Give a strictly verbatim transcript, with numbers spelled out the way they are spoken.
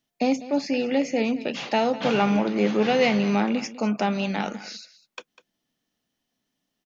Es posible ser infectado por la mordedura de animales contaminados.